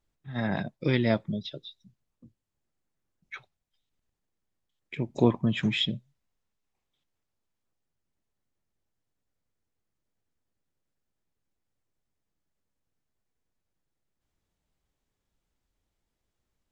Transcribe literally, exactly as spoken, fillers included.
He, öyle yapmaya çalıştım. Çok, çok korkunçmuş ya.